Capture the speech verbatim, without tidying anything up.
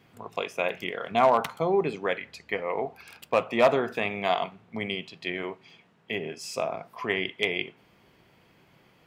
replace that here. And now our code is ready to go, but the other thing um, we need to do is uh, create a